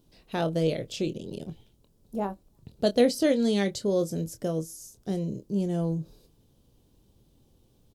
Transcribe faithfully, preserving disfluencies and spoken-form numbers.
how they are treating you. Yeah. But there certainly are tools and skills and, you know,